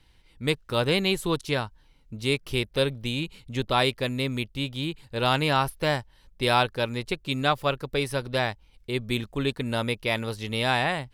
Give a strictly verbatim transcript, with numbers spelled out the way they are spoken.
में कदें नेईं सोचेआ जे खेतर दी जुताई कन्नै मिट्टी गी राह्‌ने आस्तै त्यार करने च किन्ना फर्क पेई सकदा ऐ! एह् बिलकुल इक नमें कैनवस जनेहा ऐ!